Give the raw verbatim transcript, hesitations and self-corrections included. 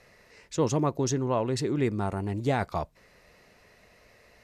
Se on sama kuin sinulla olisi ylimääräinen jääkaappi.